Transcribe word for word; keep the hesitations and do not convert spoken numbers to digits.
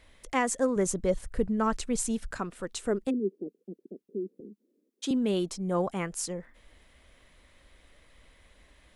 As Elizabeth could not receive comfort from any such expectation, she made no answer.